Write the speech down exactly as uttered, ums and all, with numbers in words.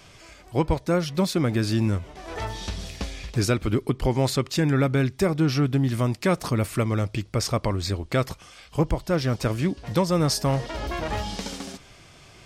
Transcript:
Reportage dans ce magazine. Les Alpes de Haute-Provence obtiennent le label Terre de Jeux deux mille vingt-quatre. La flamme olympique passera par le zéro quatre. Reportage et interview dans un instant.